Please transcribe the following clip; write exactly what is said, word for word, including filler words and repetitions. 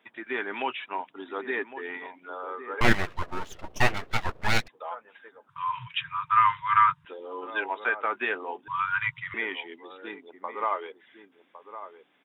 Ti deli močno prizadeti in verjamem, da bo s končanjem tega projekta občina Dravograd oziroma vsaj ta del ob reki Meži, Mislinji pa Dravi